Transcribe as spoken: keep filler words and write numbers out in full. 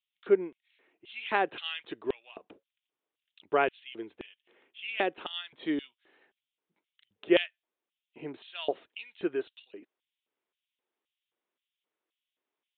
couldn't, he had time to grow up. Brad Stevens did. He had time to get himself into this place.